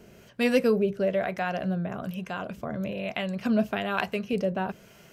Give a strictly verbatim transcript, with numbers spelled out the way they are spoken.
Maybe like a week later, I got it in the mail and he got it for me. And come to find out, I think he did that